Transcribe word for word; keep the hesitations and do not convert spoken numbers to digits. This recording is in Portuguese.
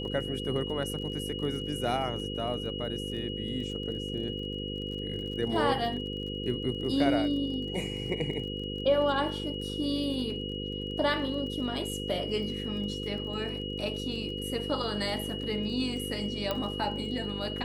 qualquer filme de terror começa a acontecer coisas bizarras e tal, e aparecer bicho, aparecer uh, demônio. Cara, e o caralho. Eu acho que, pra mim, o que mais pega de filme de terror é que, você falou, né, essa premissa de é uma família numa